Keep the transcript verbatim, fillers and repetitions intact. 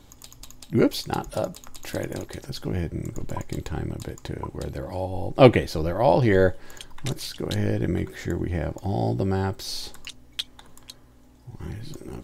Whoops, not up. Try to, okay, let's go ahead and go back in time a bit to where they're all, okay, so they're all here. Let's go ahead and make sure we have all the maps. Why is it not